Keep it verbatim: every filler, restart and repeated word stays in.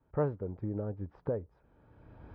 President of the United States.